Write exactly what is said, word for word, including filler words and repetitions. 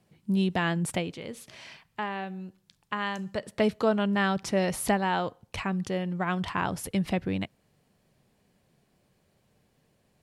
new band stages. Um, um, but they've gone on now to sell out Camden Roundhouse in February next